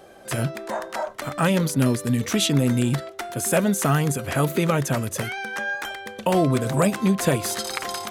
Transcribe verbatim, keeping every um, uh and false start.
I A M S knows the nutrition they need for seven signs of healthy vitality, all with a great new taste.